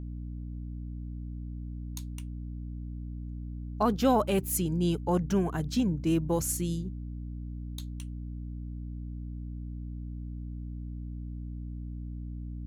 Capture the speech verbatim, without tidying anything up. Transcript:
Ọjọ́ Ẹtì ni ọdún Àjíǹde bọ́ sí.